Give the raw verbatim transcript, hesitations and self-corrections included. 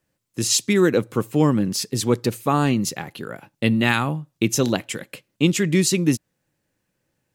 The spirit of performance is what defines Acura, and now it's electric. Introducing the